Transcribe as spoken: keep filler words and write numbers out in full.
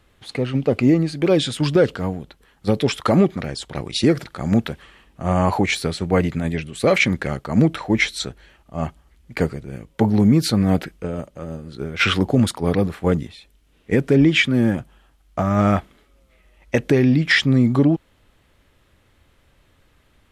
скажем так, я не собираюсь осуждать кого-то за то, что кому-то нравится правый сектор, кому-то а, хочется освободить Надежду Савченко, а кому-то хочется а, как это, поглумиться над а, а, шашлыком из колорадов в Одессе. Это личное, а, это личный груз.